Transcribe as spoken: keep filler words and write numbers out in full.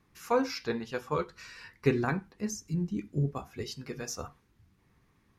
vollständig erfolgt, gelangt es in die Oberflächengewässer.